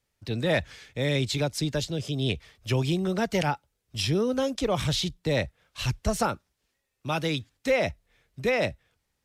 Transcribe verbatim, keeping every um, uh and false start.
ってんで、えー、いちがつついたちの日にジョギングがてら十何キロ走って八田山まで行って、で